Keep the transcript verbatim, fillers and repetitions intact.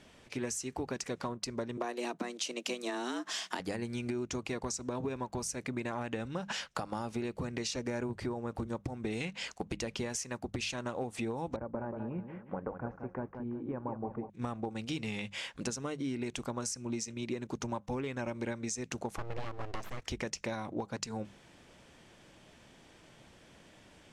Kila siku katika kaunti mbalimbali hapa nchini Kenya, ajali nyingi hutokea kwa sababu ya makosa ya kibinadamu kama vile kuendesha gari ukiwa umekunywa pombe, kupita kiasi na kupishana ovyo barabarani, mwendo kasi kati ya mambo, mambo mengine. Mtazamaji, letu kama Simulizi Media ni kutuma pole na rambirambi zetu kwa familia ya mwendeshaji katika wakati huu.